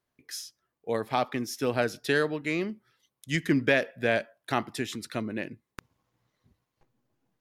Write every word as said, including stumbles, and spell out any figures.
or if Hopkins still has a terrible game, you can bet that competition's coming in.